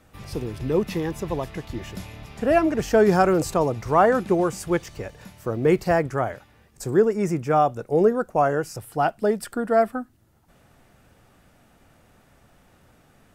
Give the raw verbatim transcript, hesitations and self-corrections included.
so there's no chance of electrocution. Today I'm going to show you how to install a dryer door switch kit for a Maytag dryer. It's a really easy job that only requires a flat blade screwdriver,